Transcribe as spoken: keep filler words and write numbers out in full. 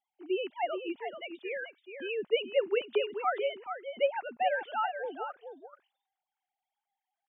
These pennies for next year. Do you think that we can win? They have a better shot.